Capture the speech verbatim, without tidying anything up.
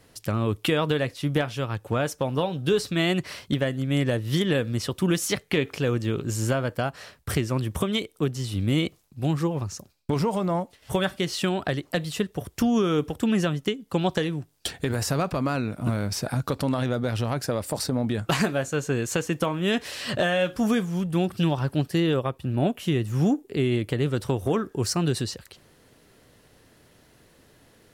C'est un au cœur de l'actu bergeracoise. Pendant deux semaines, il va animer la ville, mais surtout le cirque Claudio Zavata, présent du premier au dix-huit mai. Bonjour Vincent. Bonjour Ronan. Première question, elle est habituelle pour, tout, euh, pour tous mes invités. Comment allez-vous ? Eh ben ça va pas mal. Euh, ça, quand on arrive à Bergerac, ça va forcément bien. bah ça, c'est, ça c'est tant mieux. Euh, pouvez-vous donc nous raconter euh, rapidement qui êtes-vous et quel est votre rôle au sein de ce cirque ?